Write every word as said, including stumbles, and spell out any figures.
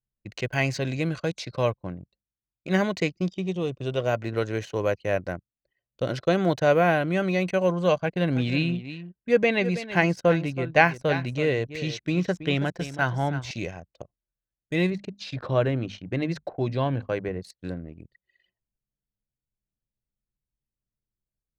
که پنج سال دیگه میخواید چیکار کنید. این همون تکنیکیه که تو اپیزود قبلی راجعش صحبت کردم. دانشگاه معتبر میان میگن که آقا روز آخر که داری میری بیا بنویس پنج سال دیگه ده سال دیگه پیش بینیت از قیمت سهام چیه، حتی بنویس که چی کاره میشی، بنویس کجا میخوای برسی تو زندگیت.